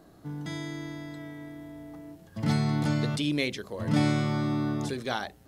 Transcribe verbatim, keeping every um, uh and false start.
the D major chord. So we've got